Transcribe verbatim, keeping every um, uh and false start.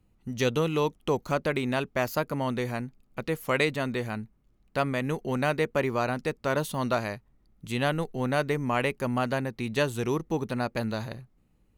ਜਦੋਂ ਲੋਕ ਧੋਖਾਧੜੀ ਨਾਲ ਪੈਸਾ ਕਮਾਉਂਦੇ ਹਨ ਅਤੇ ਫੜੇ ਜਾਂਦੇ ਹਨ ਤਾਂ ਮੈਨੂੰ ਉਨ੍ਹਾਂ ਦੇ ਪਰਿਵਾਰਾਂ 'ਤੇ ਤਰਸ ਆਉਂਦਾ ਹੈ ਜਿਨ੍ਹਾਂ ਨੂੰ ਉਨ੍ਹਾਂ ਦੇ ਮਾੜੇ ਕੰਮਾਂ ਦਾ ਨਤੀਜਾ ਜ਼ਰੂਰ ਭੁਗਤਣਾ ਪੈਂਦਾ ਹੈ।